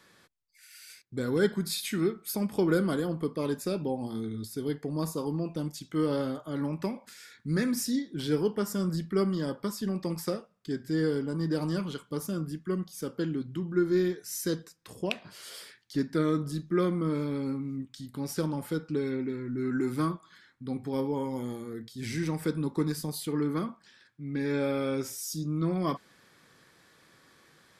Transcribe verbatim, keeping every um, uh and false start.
Ben ouais, écoute, si tu veux, sans problème, allez, on peut parler de ça. Bon, euh, c'est vrai que pour moi, ça remonte un petit peu à, à longtemps, même si j'ai repassé un diplôme il y a pas si longtemps que ça, qui était euh, l'année dernière, j'ai repassé un diplôme qui s'appelle le W sept trois, qui est un diplôme euh, qui concerne en fait le, le- le- le vin, donc pour avoir, euh, qui juge en fait nos connaissances sur le vin. Mais euh, sinon,